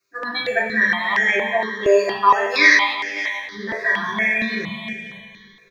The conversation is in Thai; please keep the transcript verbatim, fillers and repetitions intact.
ถ้าไม่มีปัญหาอะไรโอเคแต่ตอนเนี้ยมีปัญหาอะไร